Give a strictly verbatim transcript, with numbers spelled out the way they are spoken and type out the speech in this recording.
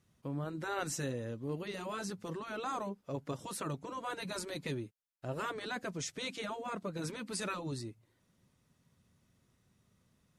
قومندان صاحب هغوی یوازې پر لویو لارو او پخو سړکونو باندې ګزمې کوي. هغه مې لکه په شپې کې یو وار په ګزمې پسې راوځي.